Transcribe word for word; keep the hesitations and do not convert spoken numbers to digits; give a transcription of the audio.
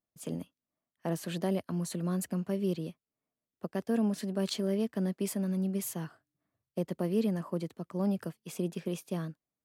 рассуждали о мусульманском поверье, по которому судьба человека написана на небесах. Это поверье находит поклонников и среди христиан.